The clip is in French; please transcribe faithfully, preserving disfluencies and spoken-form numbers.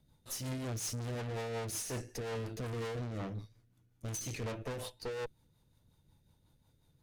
Un signal sept T V M ainsi que la porte